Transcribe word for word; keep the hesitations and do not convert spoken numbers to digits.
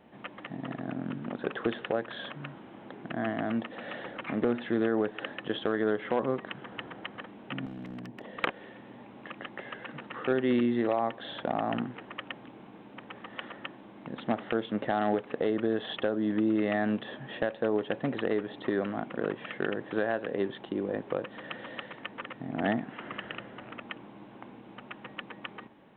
and what's a twist flex, and I go through there with just a regular short hook. Pretty easy locks. Um, it's my first encounter with Abus, W V, and Chateau, which I think is Abus too. I'm not really sure because it has an Abus keyway, but anyway.